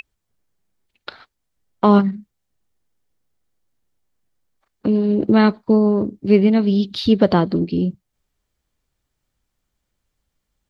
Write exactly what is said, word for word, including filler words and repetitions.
और अम, मैं आपको विद इन अ वीक ही बता दूंगी।